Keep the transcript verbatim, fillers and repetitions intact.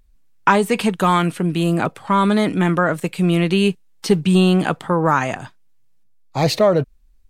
Isaac had gone from being a prominent member of the community to being a pariah. I started